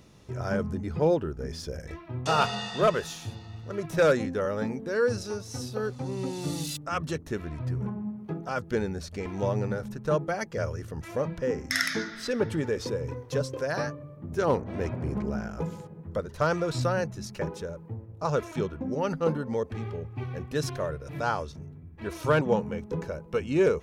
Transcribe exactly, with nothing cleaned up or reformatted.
The eye of the beholder, they say. Ah, rubbish. Let me tell you, darling, there is a certain objectivity to it. I've been in this game long enough to tell back alley from front page. Symmetry, they say. Just that? Don't make me laugh. By the time those scientists catch up, I'll have fielded one hundred more people and discarded a thousand. Your friend won't make the cut, but you,